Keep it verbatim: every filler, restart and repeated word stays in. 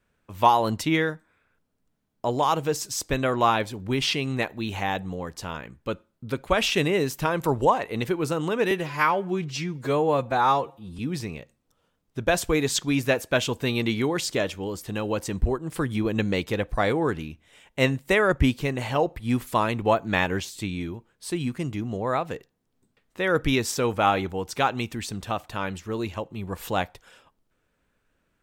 volunteer. A lot of us spend our lives wishing that we had more time. But the question is, time for what? And if it was unlimited, how would you go about using it? The best way to squeeze that special thing into your schedule is to know what's important for you and to make it a priority. And therapy can help you find what matters to you so you can do more of it. Therapy is so valuable. It's gotten me through some tough times, really helped me reflect